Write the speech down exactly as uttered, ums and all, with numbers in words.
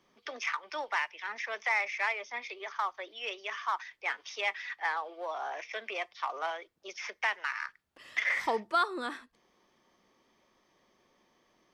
动强度吧，比方说在十二月三十一号和一月一号两天，呃，我分别跑了一次半马。好棒啊！